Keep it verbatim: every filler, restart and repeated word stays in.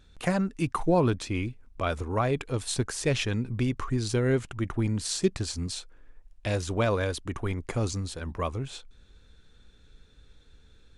Can equality by the right of succession be preserved between citizens as well as between cousins and brothers?